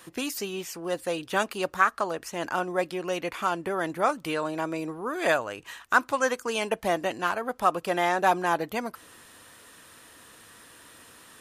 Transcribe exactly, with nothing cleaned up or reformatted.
feces with a junkie apocalypse and unregulated Honduran drug dealing. I mean, really? I'm politically independent, not a Republican, and I'm not a Democrat.